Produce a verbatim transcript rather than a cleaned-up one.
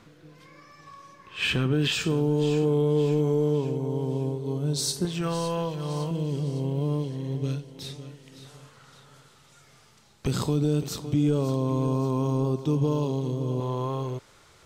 شب شوق و استجابت به خودت بیا دوباره.